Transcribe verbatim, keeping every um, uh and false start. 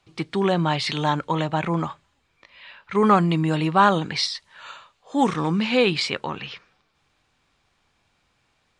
tulemaisillaan oleva runo. Runon nimi oli valmis. Hurlum hei se oli.